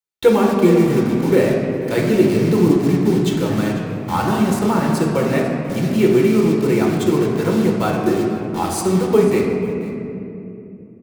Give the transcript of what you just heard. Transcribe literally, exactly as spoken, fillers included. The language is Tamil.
கஷ்டமான கேள்விகளுக்கு கூட கையில எந்த ஒரு குறிப்பும் வச்சுக்காம அனாயாசமா ஆன்சர் பண்ண இந்திய வெளியுறவுத்துறை அமைச்சரோட திறமையை பார்த்து அசந்து போயிட்டேன்.